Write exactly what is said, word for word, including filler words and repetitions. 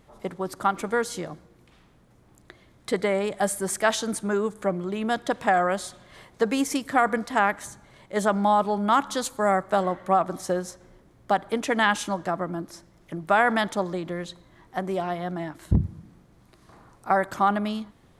It was controversial. Today, as discussions move from Lima to Paris, the B C carbon tax is a model not just for our fellow provinces, but international governments, environmental leaders, and the I M F. Our economy